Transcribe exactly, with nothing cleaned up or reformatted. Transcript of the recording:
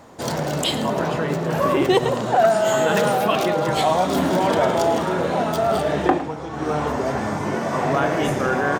I'll retrieve that. I'm not even fucking joking. A wacky burger.